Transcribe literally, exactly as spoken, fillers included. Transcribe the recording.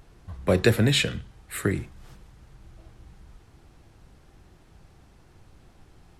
by definition, free.